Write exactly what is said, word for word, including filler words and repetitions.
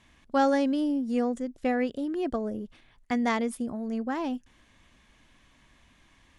Well, Amy yielded very amiably, and that is the only way.